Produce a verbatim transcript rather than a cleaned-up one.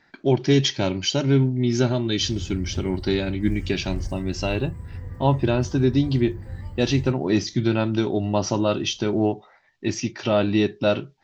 ortaya çıkarmışlar ve bu mizah anlayışını sürmüşler ortaya, yani günlük yaşantıdan vesaire. Ama Prens'te dediğin gibi gerçekten o eski dönemde o masalar, işte o eski kraliyetler,